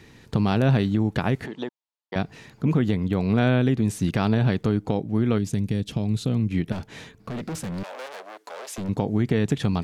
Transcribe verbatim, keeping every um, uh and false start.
同埋咧係要解決呢個嘅。咁佢形容咧呢段時間咧係對國會女性嘅創傷月啊。佢亦都承諾咧係會改善國會嘅職場文